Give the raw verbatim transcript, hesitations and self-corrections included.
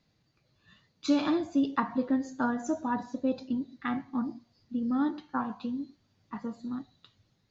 J and C applicants also participate in an on-demand writing assessment.